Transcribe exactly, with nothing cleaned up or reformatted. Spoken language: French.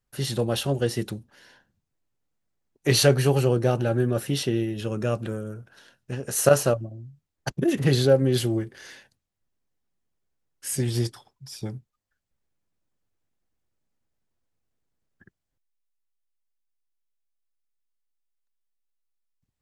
Affiche dans ma chambre et c'est tout. Et chaque jour, je regarde la même affiche et je regarde le... Ça, ça m'a... J'ai jamais joué. C'est j'ai trop... c'est-